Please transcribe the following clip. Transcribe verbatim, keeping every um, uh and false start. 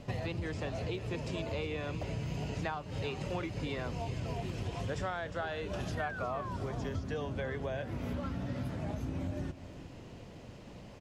Been here since eight fifteen A M It's now eight twenty P M They're trying to dry the track off, which is still very wet.